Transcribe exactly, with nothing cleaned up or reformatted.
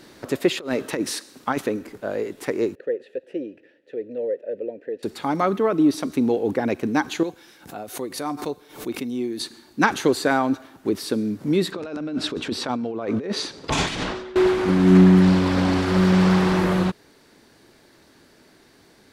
Artificial, and it takes, I think, uh, it, ta it creates fatigue to ignore it over long periods of time. I would rather use something more organic and natural. Uh, for example, we can use natural sound with some musical elements, which would sound more like this.